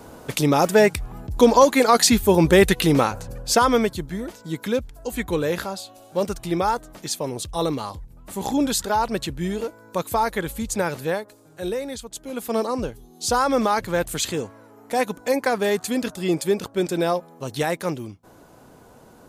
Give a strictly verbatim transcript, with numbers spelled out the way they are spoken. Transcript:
De Klimaatweek. Kom ook in actie voor een beter klimaat. Samen met je buurt, je club of je collega's. Want het klimaat is van ons allemaal. Vergroen de straat met je buren, pak vaker de fiets naar het werk en leen eens wat spullen van een ander. Samen maken we het verschil. Kijk op n k w twintig drieëntwintig punt n l wat jij kan doen.